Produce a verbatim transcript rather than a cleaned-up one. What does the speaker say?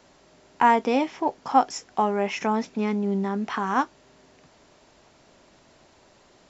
are there food courts or restaurants near Yunnan Park